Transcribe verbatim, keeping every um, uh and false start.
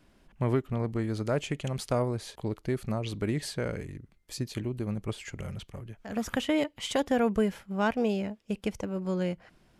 Ми виконали бойові задачі, які нам ставились, колектив наш зберігся, і всі ці люди, вони просто чудові насправді. Розкажи, що ти робив в армії, які в тебе були